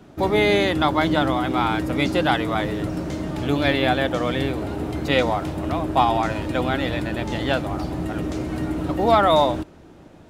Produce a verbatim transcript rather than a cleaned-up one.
ကိုဗစ်နောက်ပိုင်းကျတော့အဲ့မှာသပင်ကျက်တာတွေပါလူငယ်တွေကလည်းတော်တော်လေးကိုကျဲသွားတယ်ပေါ့နော်ပါသွားတယ်လုပ်ငန်းတွေလည်းနည်းနည်းပြန်ရပ်သွားတာပေါ့အဲ့လိုအခုကတော့